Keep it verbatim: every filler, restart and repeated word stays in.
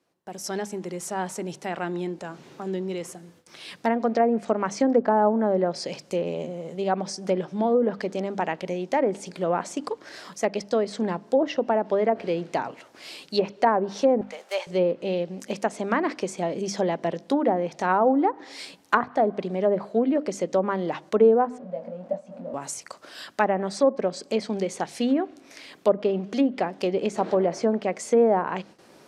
personas interesadas en esta herramienta cuando ingresan? Van a encontrar información de cada uno de los, este, digamos, de los módulos que tienen para acreditar el ciclo básico, o sea que esto es un apoyo para poder acreditarlo. Y está vigente desde eh, estas semanas que se hizo la apertura de esta aula hasta el primero de julio que se toman las pruebas de acreditar ciclo básico. Para nosotros es un desafío porque implica que esa población que acceda a